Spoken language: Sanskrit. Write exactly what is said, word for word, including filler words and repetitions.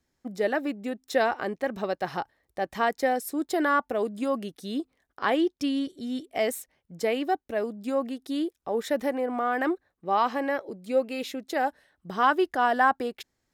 जलविद्युत् च अन्तर्भवतः, तथा च सूचना प्रौद्योगिकी, ऐ.टी.ई.एस्., जैवप्रौद्योगिकी, औषधनिर्माणं, वाहन उद्योगेषु च भाविकालापेक्षिताः